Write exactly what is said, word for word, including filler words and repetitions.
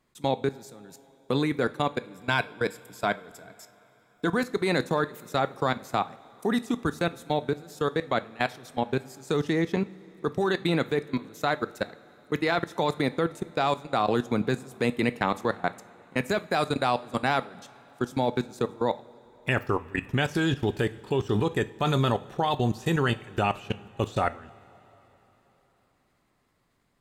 Small business owners believe their company is not at risk for cyber attacks. The risk of being a target for cybercrime is high. forty-two percent of small business surveyed by the National Small Business Association reported being a victim of a cyber attack, with the average cost being thirty-two thousand dollars when business banking accounts were hacked, and seven thousand dollars on average for small business overall. After a brief message, we'll take a closer look at fundamental problems hindering adoption of cyber.